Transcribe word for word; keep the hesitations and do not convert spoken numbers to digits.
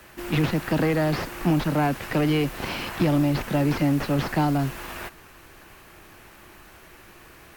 Josep Carreras, Montserrat Cavaller i el mestre Vicenç Scala.